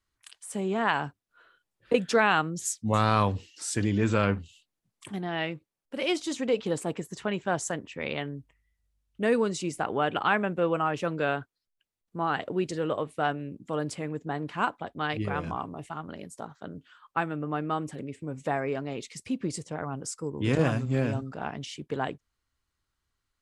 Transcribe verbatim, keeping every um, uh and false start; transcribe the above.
So yeah, big drams. Wow, silly Lizzo. I know, but it is just ridiculous. Like, it's the twenty-first century and no one's used that word. Like, I remember when I was younger, my we did a lot of um volunteering with MenCap, like my yeah. grandma and my family and stuff. And I remember my mum telling me from a very young age, because people used to throw it around at school all the yeah, time when yeah. we were younger, and she'd be like,